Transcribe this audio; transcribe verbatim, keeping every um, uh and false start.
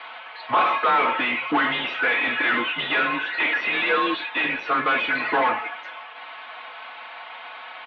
Más tarde fue vista entre los villanos exiliados en Salvation Run.